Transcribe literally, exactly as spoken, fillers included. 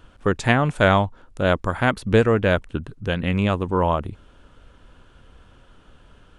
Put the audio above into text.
For a town fowl, they are perhaps better adapted than any other variety.